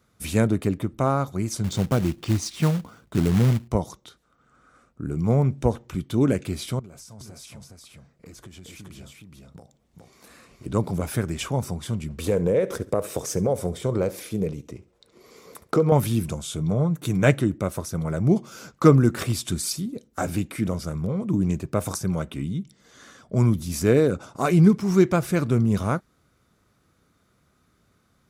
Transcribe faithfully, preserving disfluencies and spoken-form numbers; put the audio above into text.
vient de quelque part. Vous voyez, ce ne sont pas des questions que le monde porte. Le monde porte plutôt la question de la sensation. Est-ce que je suis, Est-ce que bien, je suis bien bon. Bon. Et donc, on va faire des choix en fonction du bien-être et pas forcément en fonction de la finalité. Comment vivre dans ce monde qui n'accueille pas forcément l'amour, comme le Christ aussi a vécu dans un monde où il n'était pas forcément accueilli. On nous disait « Ah, il ne pouvait pas faire de miracle ».